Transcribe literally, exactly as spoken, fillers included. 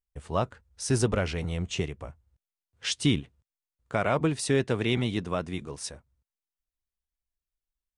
Флаг с изображением черепа. Штиль. Корабль все это время едва двигался.